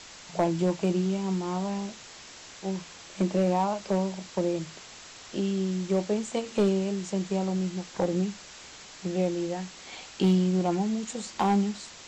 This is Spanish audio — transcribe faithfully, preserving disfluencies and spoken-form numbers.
cual yo quería, amaba, uf, entregaba todo por él. Y yo pensé que él sentía lo mismo por mí, en realidad. Y duramos muchos años